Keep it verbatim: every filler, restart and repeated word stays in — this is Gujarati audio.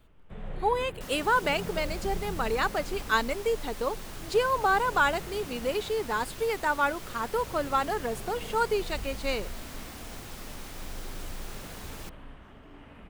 હું એક એવા બેંક મેનેજરને મળ્યા પછી આનંદિત હતો, જેઓ મારા બાળકની વિદેશી રાષ્ટ્રીયતાવાળું ખાતું ખોલવાનો રસ્તો શોધી શકે છે.